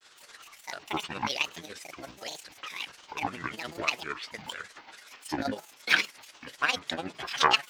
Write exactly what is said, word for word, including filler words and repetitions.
So maybe I can use it one waste of time. I don't even know why I stood there. So if I don't have